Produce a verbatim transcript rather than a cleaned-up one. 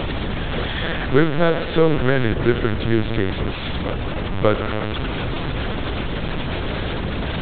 We've had so many different use cases, but